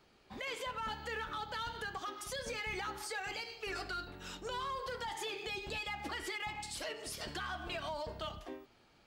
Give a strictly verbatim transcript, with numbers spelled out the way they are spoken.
Ne zamandır adamdın, haksız yere laf söyletmiyordun. Ne oldu da sildin gene pısırık sümsük avni oldu?